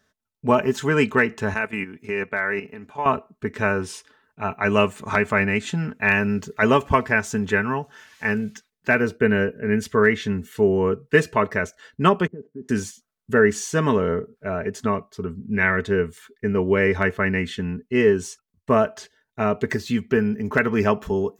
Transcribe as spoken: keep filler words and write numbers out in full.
Well, it's really great to have you here, Barry, in part because uh, I love Hi-Fi Nation and I love podcasts in general. And that has been a, an inspiration for this podcast, not because this is very similar. Uh, it's not sort of narrative in the way Hi-Fi Nation is, but uh, because you've been incredibly helpful